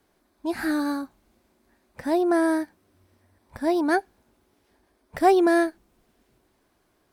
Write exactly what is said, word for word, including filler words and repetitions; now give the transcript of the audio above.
你好，可以吗？可以吗？可以吗？